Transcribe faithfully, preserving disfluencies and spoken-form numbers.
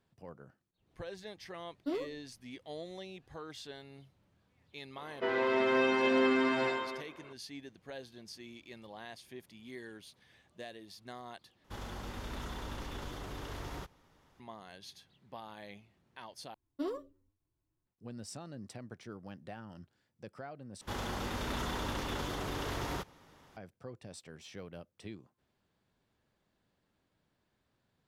Porter. President Trump hmm? is the only person, in my opinion, that has taken the seat of the presidency in the last fifty years that is not compromised by outside. Hmm? When the sun and temperature went down, the crowd in the square, five protesters showed up too.